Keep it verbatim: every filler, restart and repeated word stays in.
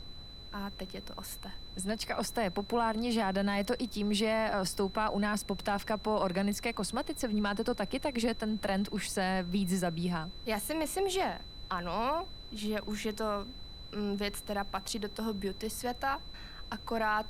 A teď je to Oste. Značka Oste je populárně žádaná, je to i tím, že stoupá u nás poptávka po organické kosmetice. Vnímáte to taky tak, že ten trend už se víc zabíhá? Já si myslím, že ano, že už je to věc, která patří do toho beauty světa, akorát